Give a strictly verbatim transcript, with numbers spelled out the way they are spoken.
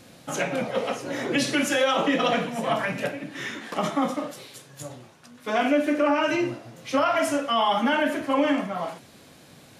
مش كل سيارة هي راكب واحد. فهمنا الفكرة هذه؟ ايش راح يصير؟ اه هنا الفكرة وين هنا راح؟